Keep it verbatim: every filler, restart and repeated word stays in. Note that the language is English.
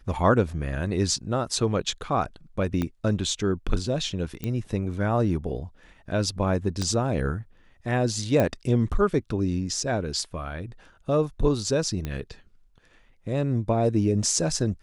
The heart of man is not so much caught by the undisturbed possession of anything valuable as by the desire, as yet imperfectly satisfied, of possessing it, and by the incessant